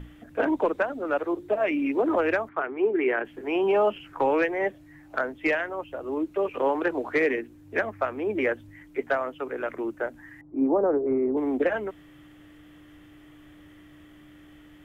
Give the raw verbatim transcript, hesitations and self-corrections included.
Están cortando la ruta y, bueno, eran familias, niños, jóvenes, ancianos, adultos, hombres, mujeres. Eran familias que estaban sobre la ruta. Y, bueno, eh, un gran...